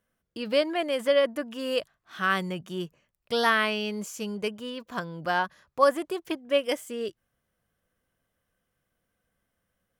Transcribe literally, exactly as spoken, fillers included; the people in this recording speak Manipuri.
ꯏꯚꯦꯟꯠ ꯃꯦꯅꯦꯖꯔ ꯑꯗꯨꯒꯤ ꯍꯥꯟꯅꯒꯤ ꯀ꯭ꯂꯥꯌꯦꯟꯠꯁꯤꯡꯗꯒꯤ ꯐꯪꯕ ꯄꯣꯖꯤꯇꯤꯕ ꯐꯤꯗꯕꯦꯛ ꯑꯁꯤ